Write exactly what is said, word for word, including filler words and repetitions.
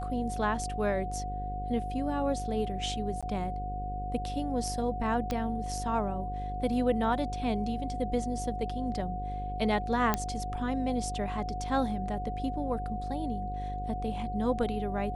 queen's last words, and a few hours later she was dead. The king was so bowed down with sorrow that he would not attend even to the business of the kingdom, and at last his prime minister had to tell him that the people were complaining that they had nobody to write